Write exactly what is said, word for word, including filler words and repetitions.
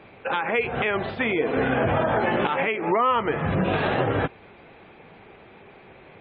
I hate MCing. I hate rhyming.